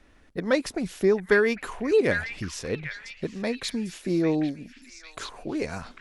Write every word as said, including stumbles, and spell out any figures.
It makes me feel very queer, he said. It makes me feel queer.